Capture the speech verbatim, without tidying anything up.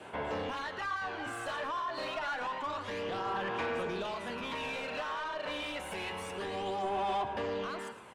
Här dansar halligar och torskar, för glasen klirrar i sitt skåp.